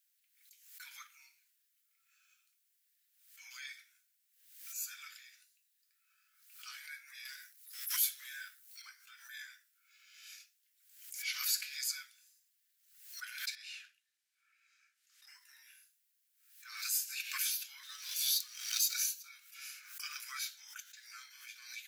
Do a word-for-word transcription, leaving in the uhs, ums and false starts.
Karotten, Porree, Sellerie, Leinenmehl, Kokosmehl, Mandelmehl, Schafskäse, Meerrettich, Gurken. Ja, das ist nicht Beef Stroganoff, sondern das ist äh, à la Wolfsburg. Den Namen habe ich noch nicht